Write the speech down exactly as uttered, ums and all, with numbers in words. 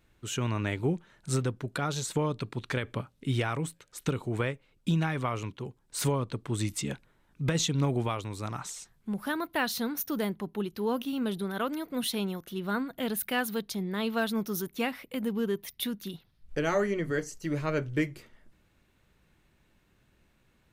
дошъл на него, за да покаже своята подкрепа, ярост, страхове и най-важното – своята позиция. Беше много важно за нас. Мохамед Ашам, студент по политология и международни отношения от Ливан, разказва, че най-важното за тях е да бъдат чути. In our university we have a big